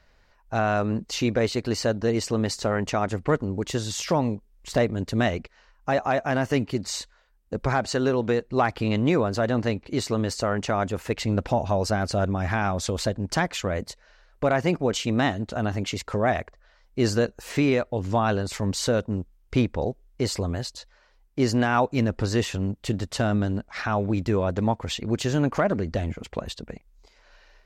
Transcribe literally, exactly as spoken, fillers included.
Um, she basically said the Islamists are in charge of Britain, which is a strong statement to make. I, I and I think it's perhaps a little bit lacking in nuance. I don't think Islamists are in charge of fixing the potholes outside my house or setting tax rates. But I think what she meant, and I think she's correct, is that fear of violence from certain people, Islamists, is now in a position to determine how we do our democracy, which is an incredibly dangerous place to be.